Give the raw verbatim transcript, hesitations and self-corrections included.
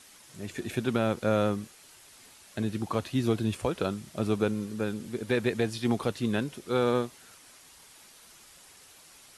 Ich, ich finde immer, äh, eine Demokratie sollte nicht foltern. Also wenn, wenn wer, wer, wer sich Demokratie nennt, äh,